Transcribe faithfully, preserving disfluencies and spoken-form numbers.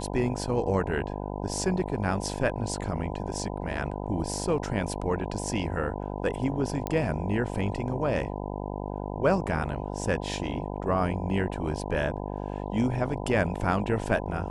being so ordered, the Syndic announced Fetness coming to the sick man, who was so transported to see her that he was again near fainting away. "Well, Ganem," said she, drawing near to his bed, "you have again found your Fetnah,